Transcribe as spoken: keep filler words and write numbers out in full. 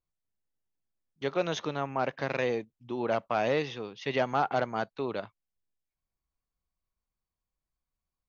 Yo conozco una marca re dura para eso. Se llama Armatura.